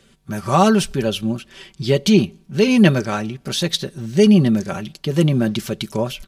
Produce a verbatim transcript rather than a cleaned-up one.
μεγάλους πειρασμούς, γιατί δεν είναι μεγάλη, προσέξτε, δεν είναι μεγάλη και δεν είμαι αντιφατικός,